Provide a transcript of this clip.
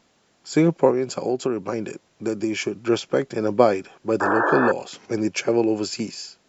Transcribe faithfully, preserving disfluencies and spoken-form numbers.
Singaporeans are also reminded that they should respect and abide by the local laws when they travel overseas